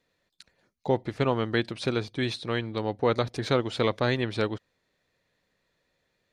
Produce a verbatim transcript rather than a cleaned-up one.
Coopi fenomen peitub selles, et ühistu on hoidnud oma poed lahti sel, kus elab vähe inimesi ja kus